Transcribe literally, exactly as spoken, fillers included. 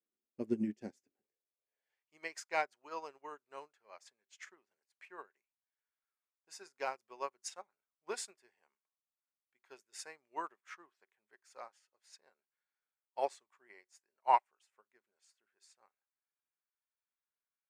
of the New Testament. He makes God's will and word known to us in its truth and its purity. This is God's beloved Son. Listen to him, because the same word of truth that convicts us of sin also creates and offers forgiveness through his Son.